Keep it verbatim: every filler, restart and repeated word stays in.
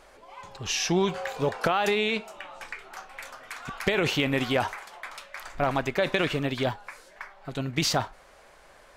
Το σουτ, δοκάρι. Υπέροχη ενέργεια. Πραγματικά υπέροχη ενέργεια από τον Μπίσα.